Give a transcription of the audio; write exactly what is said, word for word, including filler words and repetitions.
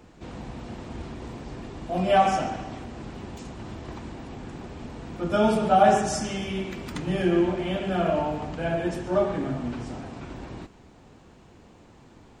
on the outside. But those with eyes to see knew and know that it's broken on the inside.